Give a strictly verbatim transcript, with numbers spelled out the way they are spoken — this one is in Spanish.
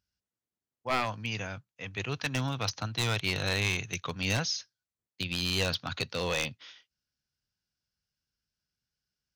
Wow, mira, en Perú tenemos bastante variedad de, de comidas, divididas más que todo en